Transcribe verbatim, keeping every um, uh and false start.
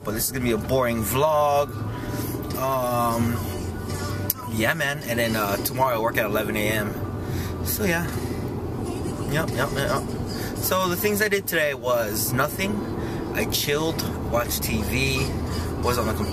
But this is gonna be a boring vlog. Um, yeah, man. And then uh, tomorrow I work at eleven A M So yeah. Yep, yep, yep. So the things I did today was nothing. I chilled, watched T V, was on the computer.